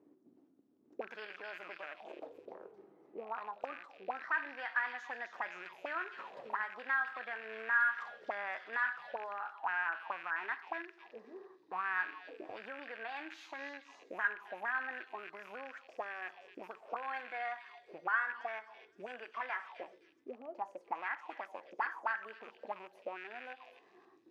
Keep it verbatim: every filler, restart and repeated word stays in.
und religiöse Bedeutung. Ja, gut. Dann haben wir eine schöne Tradition, äh, genau vor dem Nacht, äh, Nacht vor, äh, vor Weihnachten. Mhm. Äh, junge Menschen waren zusammen und besuchten äh, ihre Freunde, Verwandte, in die Paläste. Mhm. Das ist Paläste, das, ist, das war wirklich traditionelle